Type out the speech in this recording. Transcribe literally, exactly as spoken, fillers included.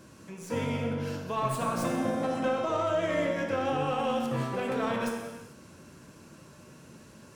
Sehen, was hast du dabei gedacht? Dein kleines